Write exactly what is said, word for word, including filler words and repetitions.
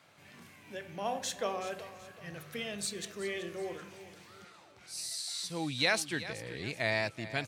that mocks God and offends his created order. So yesterday at the Pennsylvania